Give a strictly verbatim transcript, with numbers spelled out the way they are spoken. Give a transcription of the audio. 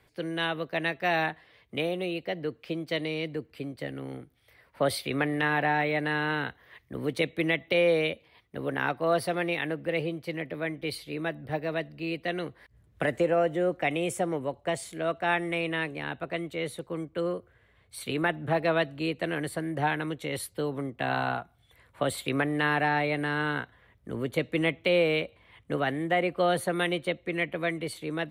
స్తున్నావు కనుక నేను ఇక దుఃఖించనే దుఃఖించను. ఓ శ్రీమన్నారాయణ, నువ్వు చెప్పినట్టే నువ్వు నా కోసమని అనుగ్రహించినటువంటి శ్రీమద్భగవద్గీతను ప్రతిరోజు కనీసము ఒక్క శ్లోకాన్నైనా జ్ఞాపకం చేసుకుంటూ శ్రీమద్భగవద్గీతను అనుసంధానము చేస్తూ ఉంటా. ఓ శ్రీమన్నారాయణ, నువ్వు చెప్పినట్టే నువ్వందరి కోసమని చెప్పినటువంటి శ్రీమద్